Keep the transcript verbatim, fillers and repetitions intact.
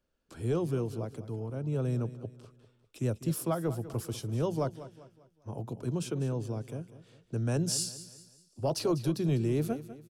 Op heel veel vlakken door. Hè? Niet alleen op, op creatief vlak of op professioneel vlak, maar ook op emotioneel vlak. Hè? De mens, wat je ook doet in je leven,